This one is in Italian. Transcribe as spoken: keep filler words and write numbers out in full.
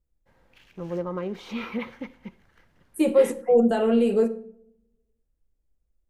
non voleva mai uscire. Sì, poi spuntano lì così.